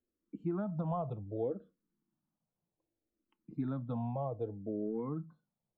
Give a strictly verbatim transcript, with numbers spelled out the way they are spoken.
he left the motherboard. He left the motherboard